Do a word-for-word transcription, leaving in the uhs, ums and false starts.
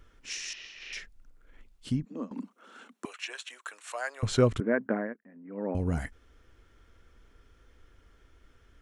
Shh. Keep mum. But just you confine yourself to that diet and you're all right.